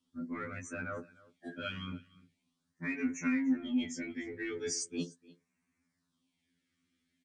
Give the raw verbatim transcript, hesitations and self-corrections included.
before I set out. Um, kind of trying to make something realistic.